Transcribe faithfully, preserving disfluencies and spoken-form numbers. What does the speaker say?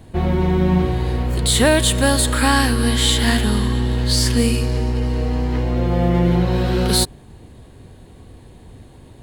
The church bells cry where shadows sleep.